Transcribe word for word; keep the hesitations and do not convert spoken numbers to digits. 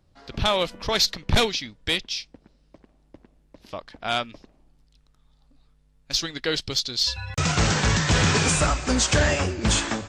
The power of Christ compels you, bitch! Fuck. Um... Let's ring the Ghostbusters. Something strange